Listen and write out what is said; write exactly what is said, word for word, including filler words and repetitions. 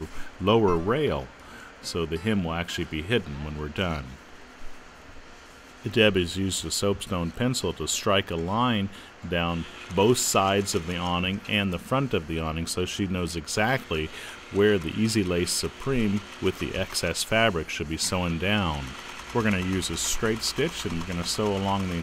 lower rail, so the hem will actually be hidden when we're done. Deb has used a soapstone pencil to strike a line down both sides of the awning and the front of the awning so she knows exactly where the Easy Lace Supreme with the excess fabric should be sewn down. We're going to use a straight stitch and we're going to sew along the